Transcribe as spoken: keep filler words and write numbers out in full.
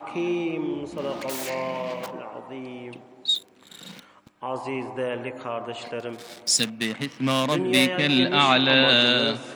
Hakim sadakallahul azim. Aziz değerli kardeşlerim, Sebbih isma rabbikel a'la.